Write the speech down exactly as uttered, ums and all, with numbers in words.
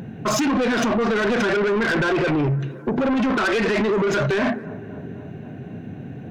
अस्सी रुपए का स्टॉप लॉस लगा के फेडरल बैंक में खरीदारी करनी है। ऊपर में जो टारगेट देखने को मिल सकते हैं